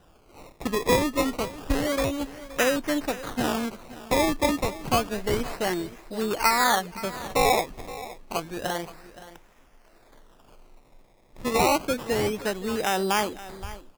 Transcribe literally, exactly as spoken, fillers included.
to the agents of healing, agents of change, agents of preservation. We are the salt of the earth. He also says that we are light.